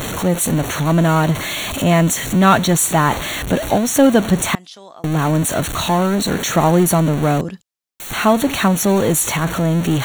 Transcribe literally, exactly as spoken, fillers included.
cliffs and the promenade. And not just that, but also the potential allowance of cars or trolleys on the road. How the council is tackling the